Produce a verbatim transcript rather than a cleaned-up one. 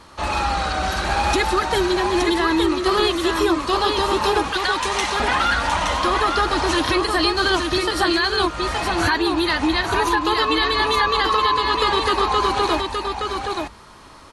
¡Qué fuerte! Mira, mira, mira, mira, todo el edificio, todo, todo, todo, todo, todo, todo, todo, todo, todo, gente saliendo de los pisos andando. Javi, mira, mira cómo está todo, mira, mira, mira, mira, todo, todo, todo, todo, todo, todo, todo, todo, todo.